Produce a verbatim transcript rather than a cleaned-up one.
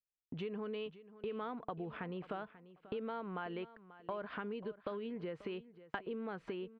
جنہوں نے امام ابو حنیفہ، امام مالک اور حمید الطویل جیسے ائمہ سے